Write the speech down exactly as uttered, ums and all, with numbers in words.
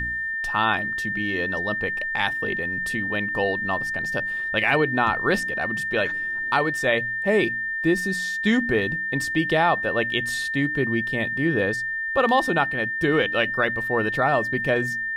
time to be an Olympic athlete and to win gold and all this kind of stuff. Like, I would not risk it. I would just be like, I would say, hey, this is stupid, and speak out that, like, it's stupid, we can't do this. But I'm also not going to do it, like, right before the trials, because